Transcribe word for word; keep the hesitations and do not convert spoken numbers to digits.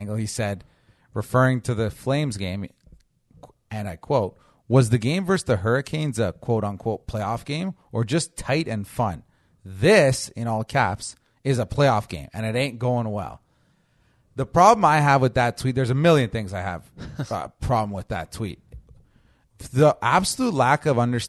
He said, referring to the Flames game, and I quote, "Was the game versus the Hurricanes a quote-unquote playoff game or just tight and fun? This, in all caps, is a playoff game, and it ain't going well." The problem I have with that tweet, there's a million things I have a problem with that tweet. The absolute lack of under,